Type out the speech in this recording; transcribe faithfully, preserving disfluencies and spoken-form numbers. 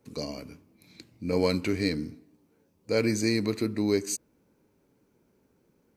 God. Now unto him that is able to do exceedingly